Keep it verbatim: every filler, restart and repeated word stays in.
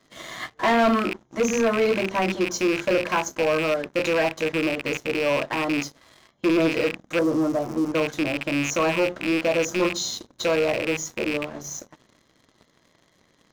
Um, this is a really big thank you to Philip Casbour, the director who made this video, and he made a brilliant one that we love to make, and so I hope you get as much joy out of this video as